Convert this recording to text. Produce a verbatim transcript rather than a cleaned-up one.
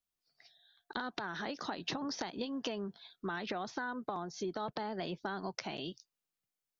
亞爸喺葵涌石英徑買左三磅士多啤梨返屋企